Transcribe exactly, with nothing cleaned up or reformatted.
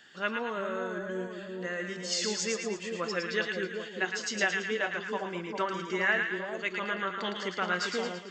vraiment euh, le- la- l'édition zéro, tu vois. Ça veut dire que l'artiste, il est arrivé, il a performé, mais dans l'idéal, il y aurait quand même un temps de préparation